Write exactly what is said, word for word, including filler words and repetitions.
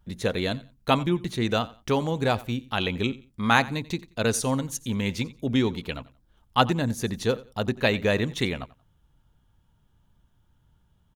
തിരിച്ചറിയാൻ കമ്പ്യൂട്ട് ചെയ്ത ടോമോഗ്രാഫി അല്ലെങ്കിൽ മാഗ്നെറ്റിക് റെസൊണൻസ് ഇമേജിംഗ് ഉപയോഗിക്കണം. അതിനനുസരിച്ച് അത് കൈകാര്യം ചെയ്യണം.